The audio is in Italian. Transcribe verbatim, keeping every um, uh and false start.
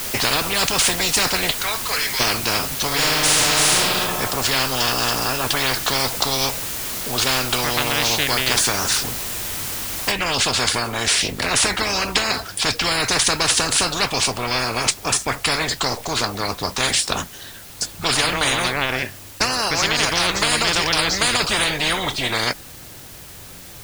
La mia possibilità per il cocco riguarda, proviamo, e proviamo ad aprire il cocco usando qualche sasso. E non lo so se fanno le scimmie. La seconda, se tu hai la testa abbastanza dura, posso provare a, a spaccare il cocco usando la tua testa. Così almeno, no, così almeno, almeno, ti, almeno ti rendi utile.